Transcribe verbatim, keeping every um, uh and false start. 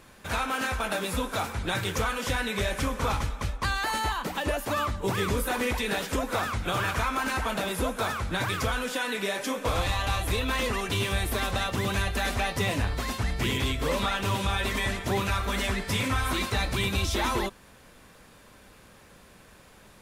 Kama napanda mizuka na kichwani shanigea chupa. Ah, let's go. Ukigusa biti na shtuka. Naona kama napanda mizuka na kichwani shanigea chupa. Oya lazima irudiwe sababu nataka tena. Ili goma noma limemkuna kwenye mtima. Sitaki nishauri.